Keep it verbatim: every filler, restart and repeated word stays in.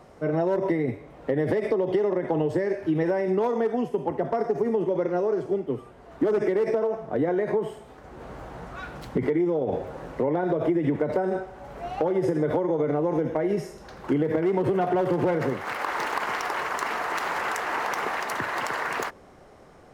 Gobernador que en efecto lo quiero reconocer y me da enorme gusto porque aparte fuimos gobernadores juntos. Yo de Querétaro, allá lejos, mi querido Rolando aquí de Yucatán, hoy es el mejor gobernador del país y le pedimos un aplauso fuerte.